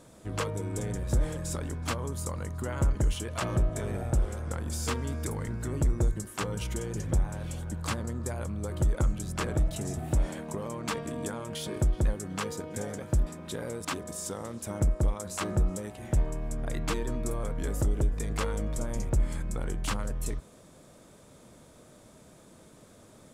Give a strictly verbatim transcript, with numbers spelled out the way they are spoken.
You are the latest. Saw your post on the ground, your shit out there. Now you see me doing good, you looking frustrated. You claiming that I'm lucky, I'm just dedicated. Grown nigga, young shit, never miss a payment. Just give it some time, the boss in the making. I didn't blow up yet, so they think I'm playing. Now they tryna take